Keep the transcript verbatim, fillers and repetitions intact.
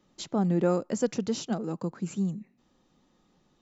Fishball noodle is a traditional local cuisine.